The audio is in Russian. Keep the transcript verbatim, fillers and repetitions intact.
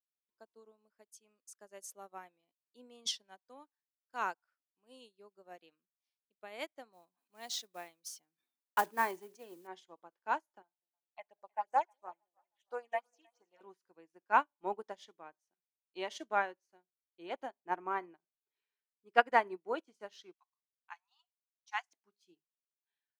которую мы хотим сказать словами, и меньше на то, как мы ее говорим. И поэтому мы ошибаемся. Одна из идей нашего подкаста – это показать вам, что и носители русского языка могут ошибаться. И ошибаются. И это нормально. Никогда не бойтесь ошибок. Они – часть пути.